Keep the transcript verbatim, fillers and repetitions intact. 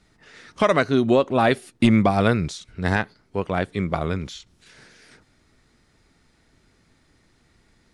ข้อต่อไปคือ work life imbalance นะฮะ work life imbalance